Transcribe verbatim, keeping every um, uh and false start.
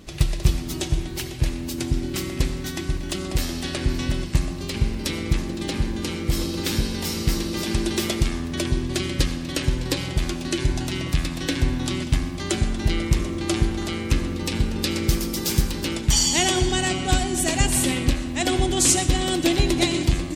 Era uma, era dois, era cem. Era um mundo chegando e ninguém